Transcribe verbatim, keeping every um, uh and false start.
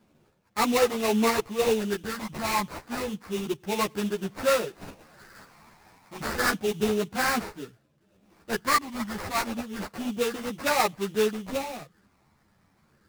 I'm waiting on Mark Rowe and the Dirty John's film crew to pull up into the church. And Sample being a pastor. They probably decided it was too dirty a job for Dirty John.